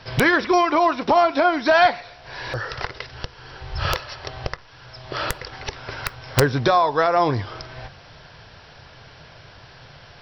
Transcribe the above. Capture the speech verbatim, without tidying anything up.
Deer's going towards the pontoon, Zach. There's a dog right on him.